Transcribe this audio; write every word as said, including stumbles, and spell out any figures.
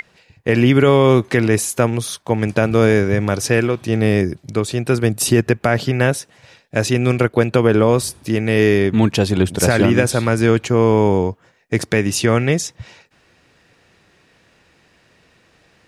El libro que les estamos comentando de, de Marcelo tiene doscientas veintisiete páginas. Haciendo un recuento veloz, tiene muchas ilustraciones, salidas a más de ocho expediciones.